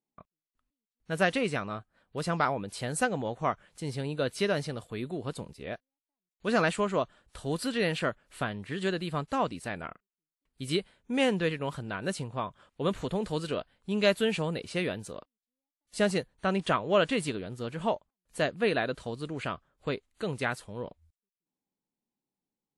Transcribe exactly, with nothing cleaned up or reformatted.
那在这一讲呢，我想把我们前三个模块进行一个阶段性的回顾和总结。我想来说说投资这件事儿反直觉的地方到底在哪儿，以及面对这种很难的情况，我们普通投资者应该遵守哪些原则。相信当你掌握了这几个原则之后，在未来的投资路上会更加从容。